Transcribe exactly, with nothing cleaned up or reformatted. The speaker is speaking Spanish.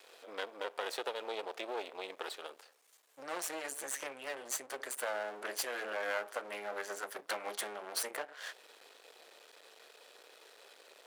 me, me pareció también muy emotivo y muy impresionante. No, sí, es, es genial. Siento que esta brecha de la edad también a veces afecta mucho en la música.